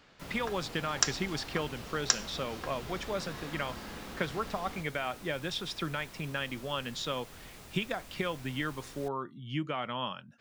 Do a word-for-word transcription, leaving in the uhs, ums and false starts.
Appeal was denied because he was killed in prison. So, uh, which wasn't, you know, because we're talking about, yeah, this was through nineteen ninety-one. And so he got killed the year before you got on.